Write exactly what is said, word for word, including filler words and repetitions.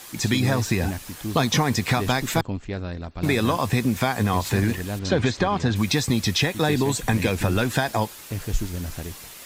to be healthier, like trying to cut back fat. There can be a lot of hidden fat in our food, so for starters we just need to check labels and go for low-fat options.